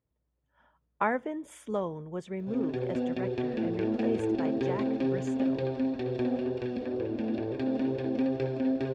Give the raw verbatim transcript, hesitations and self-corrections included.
Arvin Sloane was removed as director and replaced by Jack Bristow.